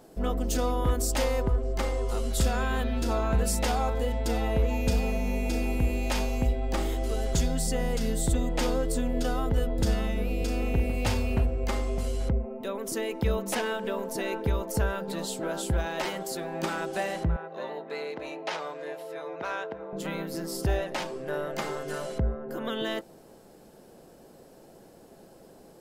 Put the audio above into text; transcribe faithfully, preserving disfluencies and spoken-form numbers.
No control, unstable. I'm trying hard to stop the day, but you said it's too good to numb the pain. Don't take your time, don't take your time, just rush right into my bed. Oh baby, come and feel my dreams instead. No, no, no, come on, let